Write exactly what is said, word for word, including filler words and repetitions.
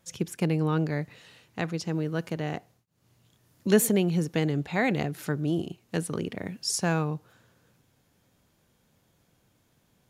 keeps getting longer every time we look at it. Listening has been imperative for me as a leader. So